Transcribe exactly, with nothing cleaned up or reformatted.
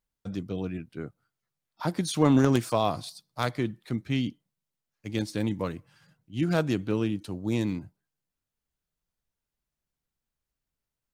the ability to do. I could swim really fast. I could compete against anybody. You had the ability to win